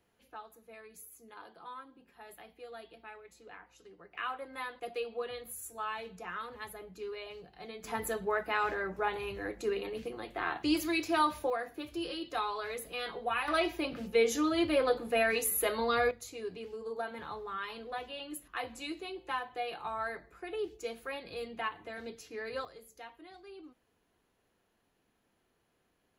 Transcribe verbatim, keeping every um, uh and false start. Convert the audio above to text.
felt very snug on, because I feel like if I were to actually work out in them, that they wouldn't slide down as I'm doing an intensive workout or running or doing anything like that. These retail for fifty-eight dollars, and while I think visually they look very similar to the Lululemon Align leggings, I do think that they are pretty different in that their material is definitely